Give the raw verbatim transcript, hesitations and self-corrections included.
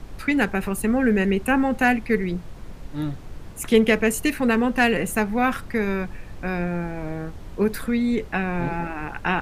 autrui n'a pas forcément le même état mental que lui. Mmh. Ce qui est une capacité fondamentale, savoir que, heu, autrui a Mmh. a